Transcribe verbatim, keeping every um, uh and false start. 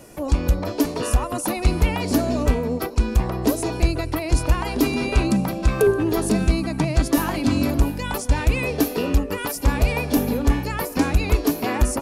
Só você me beijou. Você tem que acreditar em mim. Você tem que acreditar em mim. Eu nunca traí, eu nunca traí, eu nunca traí. É só